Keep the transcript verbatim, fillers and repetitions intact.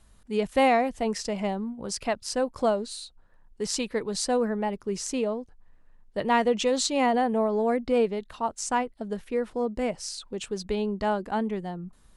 The affair, thanks to him, was kept so close, the secret was so hermetically sealed, that neither Josiana nor Lord David caught sight of the fearful abyss which was being dug under them.